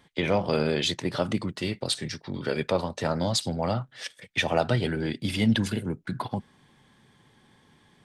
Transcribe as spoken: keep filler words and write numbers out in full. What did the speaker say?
Et genre, euh, j'étais grave dégoûté parce que du coup, j'avais pas vingt et un ans à ce moment-là. Et genre là-bas, il y a le, ils viennent d'ouvrir le plus grand